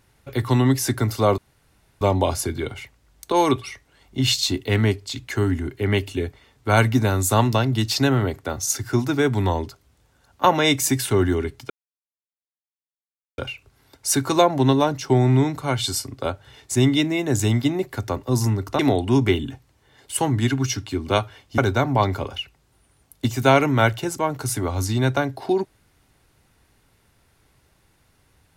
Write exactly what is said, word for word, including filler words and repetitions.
ekonomik sıkıntılardan bahsediyor. Doğrudur. İşçi, emekçi, köylü, emekli, vergiden, zamdan geçinememekten sıkıldı ve bunaldı. Ama eksik söylüyor iktidar. Sıkılan bunalan çoğunluğun karşısında zenginliğine zenginlik katan azınlıktan kim olduğu belli. Son bir buçuk yılda yar eden bankalar. İktidarın Merkez Bankası ve hazineden kur